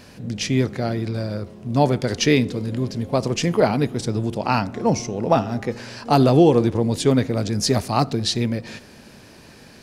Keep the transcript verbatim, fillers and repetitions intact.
circa il nove per cento negli ultimi quattro cinque anni. Questo è dovuto anche, non solo, ma anche al lavoro di promozione che l'agenzia ha fatto insieme